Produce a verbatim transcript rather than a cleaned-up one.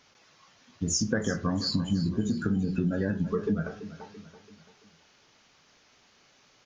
Les Sipacablancs sont une des petites communautés mayas du Guatemala.